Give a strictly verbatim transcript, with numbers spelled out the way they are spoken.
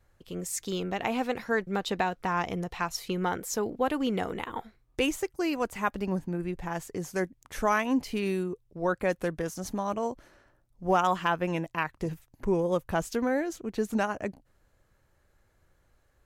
scheme, but I haven't heard much about that in the past few months. So what do we know now? Basically, what's happening with MoviePass is they're trying to work out their business model while having an active pool of customers, which is not a